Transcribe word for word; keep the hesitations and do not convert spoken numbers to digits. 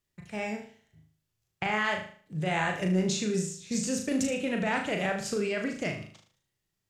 Okay. At that, and then she was, she's just been taken aback at absolutely everything.